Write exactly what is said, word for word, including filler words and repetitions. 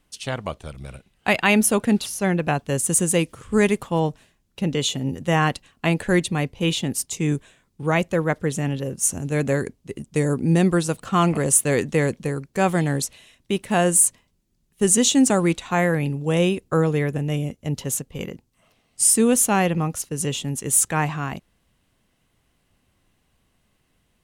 Let's chat about that a minute. I, I am so concerned about this. This is a critical condition that I encourage my patients to write their representatives. They're they're they're members of Congress. They're they're they're governors, because physicians are retiring way earlier than they anticipated. Suicide amongst physicians is sky high.